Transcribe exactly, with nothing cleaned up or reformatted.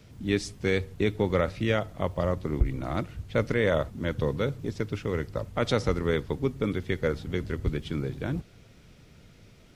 este ecografia aparatului urinar și a treia metodă este tușeul rectal. Aceasta trebuie făcut pentru fiecare subiect trecut de cincizeci de ani.